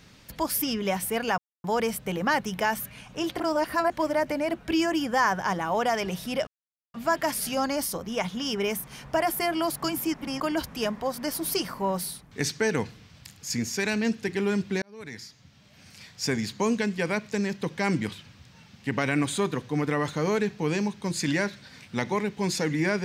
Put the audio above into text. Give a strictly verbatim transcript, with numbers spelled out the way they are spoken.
es posible hacer labores telemáticas, el trabajador podrá tener prioridad a la hora de elegir vacaciones o días libres para hacerlos coincidir con los tiempos de sus hijos. Espero, sinceramente, que los empleadores se dispongan y adapten estos cambios, que para nosotros como trabajadores podemos conciliar la corresponsabilidad de